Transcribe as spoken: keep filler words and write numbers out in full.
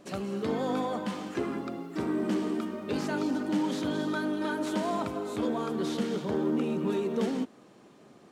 承诺，悲伤的故事慢慢说，说完的时候你会懂。